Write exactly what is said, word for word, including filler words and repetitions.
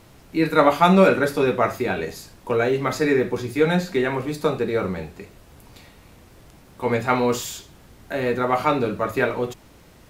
ir trabajando el resto de parciales, con la misma serie de posiciones que ya hemos visto anteriormente. Comenzamos eh, trabajando el parcial ocho